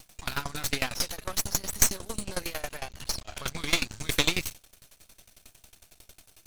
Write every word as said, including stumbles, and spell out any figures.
Hola, buenos días. ¿Qué tal? ¿Cómo estás en este segundo día de regatas? Pues muy bien, muy feliz.